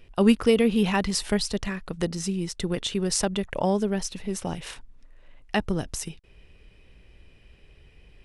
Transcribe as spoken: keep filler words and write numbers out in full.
A week later he had his first attack of the disease to which he was subject all the rest of his life, epilepsy.